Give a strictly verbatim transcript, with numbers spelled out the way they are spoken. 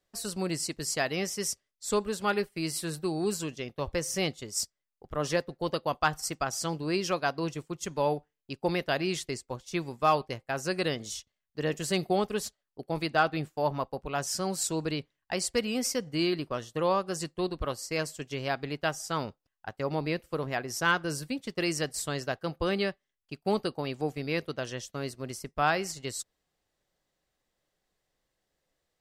diversos municípios cearenses sobre os malefícios do uso de entorpecentes. O projeto conta com a participação do ex-jogador de futebol e comentarista esportivo Walter Casagrande. Durante os encontros, o convidado informa a população sobre a experiência dele com as drogas e todo o processo de reabilitação. Até o momento foram realizadas vinte e três edições da campanha, que conta com o envolvimento das gestões municipais de